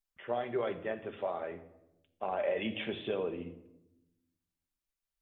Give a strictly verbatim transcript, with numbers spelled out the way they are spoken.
trying to identify uh, at each facility